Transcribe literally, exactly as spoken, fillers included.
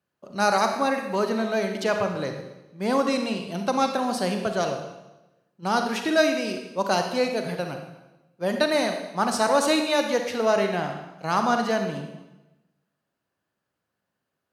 నా రాకుమారుడికి భోజనంలో ఎండి చేప అందలేదు. మేము దీన్ని ఎంతమాత్రమూ సహింపజాలం. నా దృష్టిలో ఇది ఒక అత్యయిక ఘటన. వెంటనే మన సర్వసైన్యాధ్యక్షుల వారైన రామానుజాన్ని